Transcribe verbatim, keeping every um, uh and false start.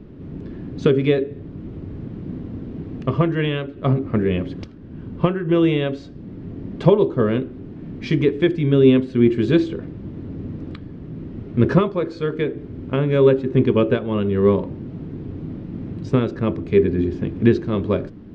So if you get one hundred amps, one hundred amps, one hundred milliamps total current, should get fifty milliamps through each resistor. In the complex circuit, I'm going to let you think about that one on your own. It's not as complicated as you think. It is complex.